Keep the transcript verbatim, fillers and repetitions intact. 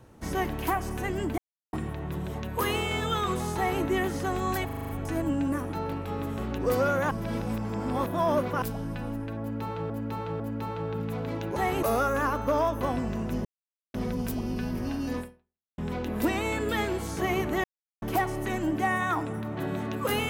Casting down, we will say there's a lifting up. Where I where I go wrong. Women say they're casting down, we